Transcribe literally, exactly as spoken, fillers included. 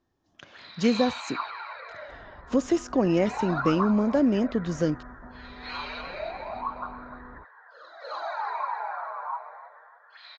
Diz assim: vocês conhecem bem o mandamento dos antigos.